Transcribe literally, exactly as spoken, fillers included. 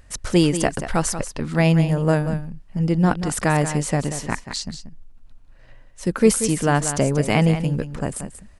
pleased at the prospect of reigning alone, and did not disguise her satisfaction. So Christie's last day was anything but pleasant.